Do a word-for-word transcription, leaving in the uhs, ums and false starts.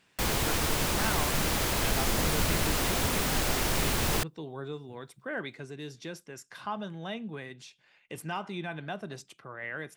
with the words of the Lord's Prayer, because it is just this common language. It's not the United Methodist prayer. It's